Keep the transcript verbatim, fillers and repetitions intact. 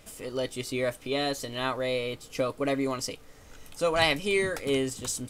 It lets you see your F P S and an out rate, choke, whatever you want to see. So what I have here is just some